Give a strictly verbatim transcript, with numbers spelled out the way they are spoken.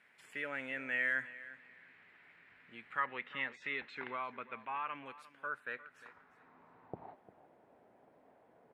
feeling in there. You probably can't see it too well, but the bottom looks perfect.